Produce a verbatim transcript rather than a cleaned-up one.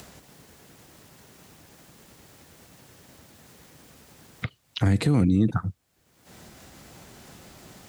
Ay, qué bonito.